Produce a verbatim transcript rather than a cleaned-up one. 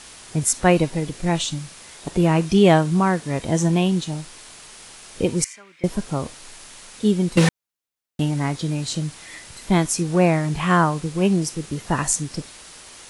in spite of her depression at the idea of Margaret as an angel. It was so difficult, even to her imagination, to fancy where and how the wings would be fastened to